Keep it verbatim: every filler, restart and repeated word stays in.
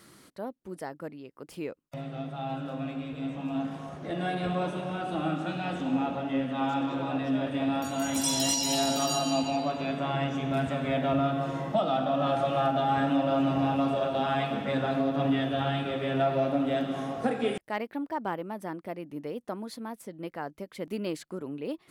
पूजा गरिएको थियो। कार्यक्रमका बारेमा जानकारी दिँदै तमु समाज सिडनीका अध्यक्ष दिनेश गुरुङले